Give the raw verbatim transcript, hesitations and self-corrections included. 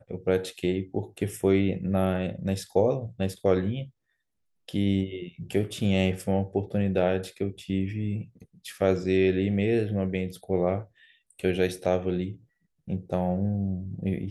Eu pratiquei porque foi na, na escola, na escolinha, que, que eu tinha, e foi uma oportunidade que eu tive de fazer ali mesmo, no ambiente escolar, que eu já estava ali. Então, e,